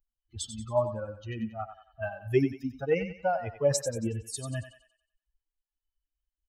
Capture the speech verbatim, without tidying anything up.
che sono i goal dell'agenda eh, venti trenta, e questa è la direzione